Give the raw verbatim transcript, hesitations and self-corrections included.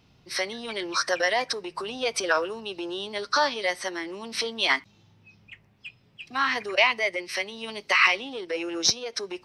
فني المختبرات بكلية العلوم بنين القاهرة ثمانون بالمئة. معهد إعداد فني التحاليل البيولوجية